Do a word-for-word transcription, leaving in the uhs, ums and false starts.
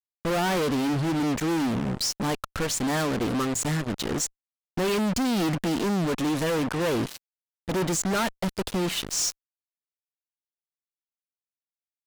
variety in human dreams, like personality among savages, may indeed be inwardly very great, but it is not efficacious.